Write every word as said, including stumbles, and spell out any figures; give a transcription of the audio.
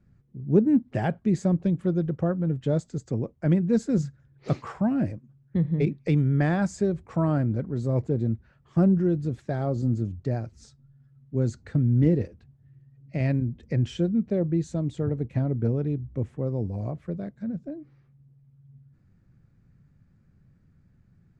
Wouldn't that be something for the Department of Justice to look? I mean, this is a crime, mm-hmm. a, a massive crime that resulted in hundreds of thousands of deaths was committed. And and shouldn't there be some sort of accountability before the law for that kind of thing?